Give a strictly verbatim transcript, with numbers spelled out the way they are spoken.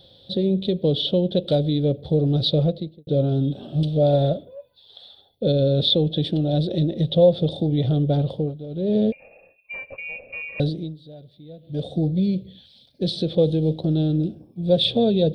اینکه با صوت قوی و پرمساحتی که دارند و صوتشون از انعطاف خوبی هم برخورداره، از این ظرفیت به خوبی استفاده بکنن و شاید